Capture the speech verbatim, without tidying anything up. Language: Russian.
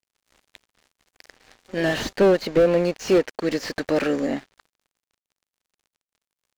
На что у тебя иммунитет, курица тупорылая?